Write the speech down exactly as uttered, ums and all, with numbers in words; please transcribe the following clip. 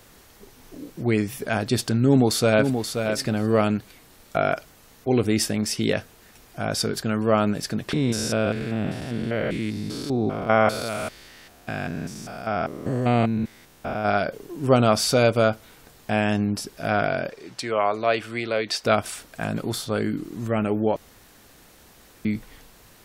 with uh, just a normal serve, normal serve, it's going to run uh, all of these things here. Uh, so it's going to run, it's going to clean, uh, and uh, run, uh, run our server, and uh, do our live reload stuff, and also run a watch